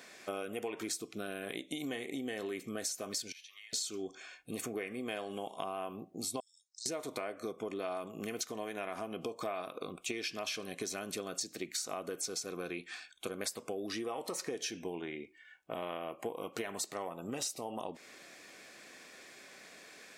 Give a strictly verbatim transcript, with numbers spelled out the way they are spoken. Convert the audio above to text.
neboli prístupné e-maily v mesta, myslím, že ešte nie sú, nefunguje im e-mail, no a znova vyzerá to tak, podľa nemeckého novinára Hanne Böcka tiež našiel nejaké zraniteľné Citrix á dé cé servery, ktoré mesto používa. Otázka je, či boli uh, po, priamo spravované mestom, alebo